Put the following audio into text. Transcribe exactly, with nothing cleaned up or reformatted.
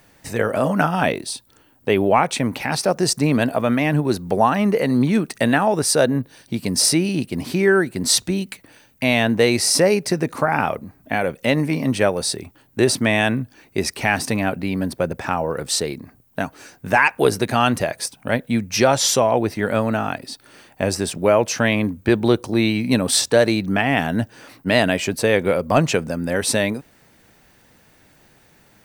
With their own eyes, they watch him cast out this demon of a man who was blind and mute, and now all of a sudden he can see, he can hear, he can speak, and they say to the crowd, out of envy and jealousy, this man is casting out demons by the power of Satan. Now, that was the context, right? You just saw with your own eyes as this well-trained, biblically, you know, studied man, men, I should say, a bunch of them there saying,